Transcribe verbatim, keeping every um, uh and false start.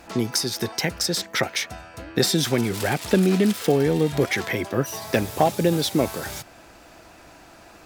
techniques is the Texas crutch. This is when you wrap the meat in foil or butcher paper, then pop it in the smoker.